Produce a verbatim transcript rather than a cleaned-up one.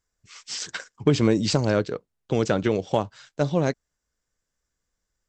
为什么一上来要就跟我讲这种话？但后来